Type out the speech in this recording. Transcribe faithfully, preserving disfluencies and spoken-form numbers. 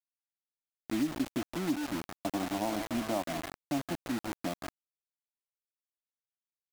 Правительство Турции образовалось недавно, в конце шестидесятых.